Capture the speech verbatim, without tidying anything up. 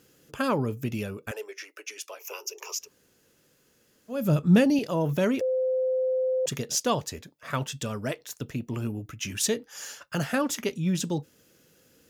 power of video and imagery produced by fans and custom. However, many are very to get started, how to direct the people who will produce it, and how to get usable